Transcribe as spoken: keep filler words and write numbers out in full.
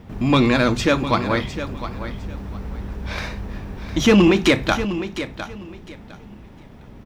มึงเนี่ยต้องเชื่อกูก่อนเว้ยไอ้เชื่อมึงไม่เก็บอ่ะ